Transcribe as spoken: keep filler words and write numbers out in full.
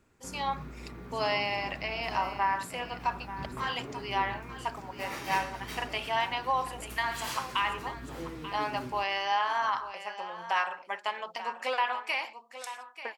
poder eh, ahorrar cierto capital, estudiar, o sea, como que alguna estrategia de negocio, finanzas, algo donde pueda, exacto, montar. Ahorita no tengo claro qué,